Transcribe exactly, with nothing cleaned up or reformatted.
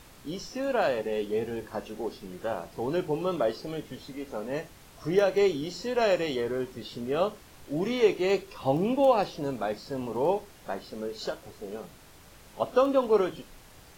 이스라엘의 예를 가지고 오십니다. 오늘 본문 말씀을 주시기 전에 구약의 이스라엘의 예를 드시며 우리에게 경고하시는 말씀으로 말씀을 시작하세요. 어떤 경고를 주,